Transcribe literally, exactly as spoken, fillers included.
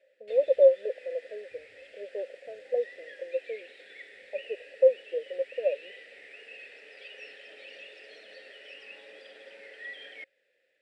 Nor do they omit on occasion to resort to translation from the Greek, and to expatiate in the praise